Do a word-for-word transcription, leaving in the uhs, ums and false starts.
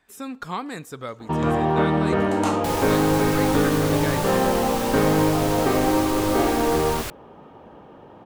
Some comments about B T S and not like, like some great work by the guys.